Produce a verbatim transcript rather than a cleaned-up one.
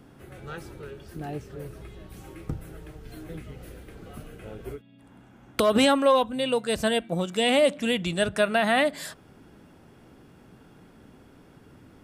Nice place. Nice place. Thank you. तो अभी हम लोग अपने लोकेशन में पहुंच गए हैं। एक्चुअली डिनर करना है।